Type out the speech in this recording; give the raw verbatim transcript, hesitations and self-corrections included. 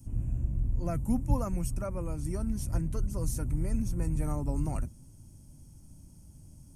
La cúpula mostrava lesions en tots els segments menys en el del nord.